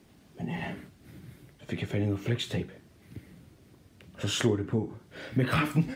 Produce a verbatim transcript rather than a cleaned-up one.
Men øh, så fik jeg fat i noget flextape. Så slog det på med kraften.